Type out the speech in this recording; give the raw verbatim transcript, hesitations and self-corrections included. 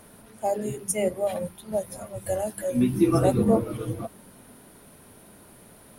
kandi inzego abaturage bagaragaza ko